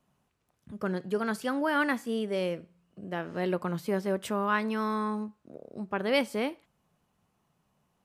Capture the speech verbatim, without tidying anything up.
Yo conocí a un weón así de, de haberlo conocido hace ocho años un par de veces.